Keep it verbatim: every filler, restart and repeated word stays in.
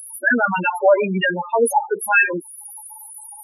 wenn man davor irgendwie dann noch Hausaufgefallen und